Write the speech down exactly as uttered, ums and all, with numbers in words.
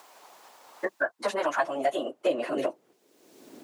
日本就是那种传统，你在电影电影里看的那种